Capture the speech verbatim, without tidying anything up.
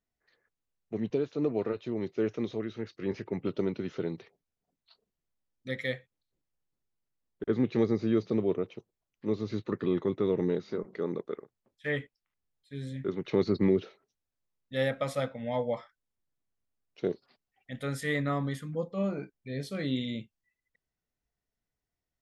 Vomitar estando borracho y vomitar estando sobrio es una experiencia completamente diferente. ¿De qué? Es mucho más sencillo estando borracho. No sé si es porque el alcohol te adormece o qué onda, pero Sí, sí, sí, sí. es mucho más smooth. Ya, ya pasa como agua. Sí. Entonces, sí, no, me hice un voto de, de eso y